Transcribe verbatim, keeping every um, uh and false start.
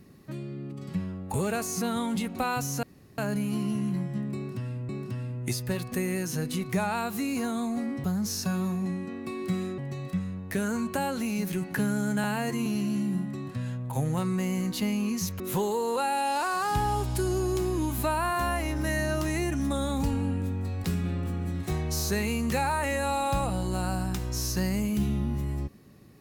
Coração de passarinho, esperteza de gavião, pansão. Canta livre o canarinho, com a mente em esp... Voa alto, vai meu irmão, sem gaiola, sem